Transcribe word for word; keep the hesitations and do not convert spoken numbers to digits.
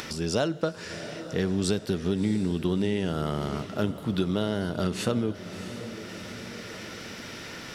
des Alpes et vous êtes venu nous donner un, un coup de main, un fameux